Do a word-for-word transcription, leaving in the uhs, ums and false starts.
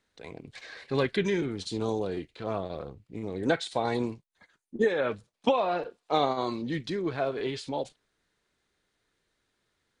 thing. And they're like, good news, you know, like, uh, you know, your neck's fine. Yeah, but um, you do have a small